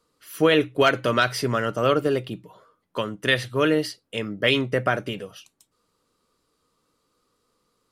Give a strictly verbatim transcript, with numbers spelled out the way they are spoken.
Fue el cuarto máximo anotador del equipo, con tres goles en veinte partidos.